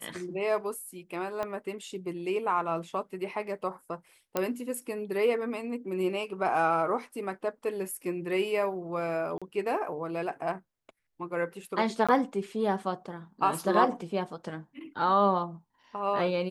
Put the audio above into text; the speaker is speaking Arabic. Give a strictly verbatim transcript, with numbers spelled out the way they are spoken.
اسكندرية بصي كمان لما تمشي بالليل على الشط دي حاجة تحفة. طب انتي في اسكندرية بما انك من هناك بقى، روحتي مكتبة الاسكندرية و... وكده ولا لأ؟ ما جربتيش انا تروحي اشتغلت فيها فترة اصلا؟ اشتغلت فيها فترة اه. اه. يعني